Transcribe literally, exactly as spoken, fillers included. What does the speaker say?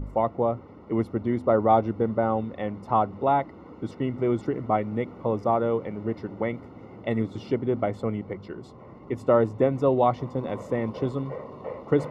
Farquhar. It was produced by Roger Birnbaum and Todd Black. The screenplay was written by Nick Pelizzotto and Richard Wenk, and it was distributed by Sony Pictures. It stars Denzel Washington as Sam Chisholm, Chris